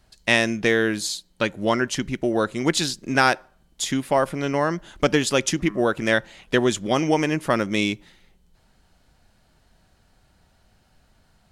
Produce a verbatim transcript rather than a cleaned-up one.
and there's like one or two people working, which is not too far from the norm, but there's like two people working there. There was one woman in front of me.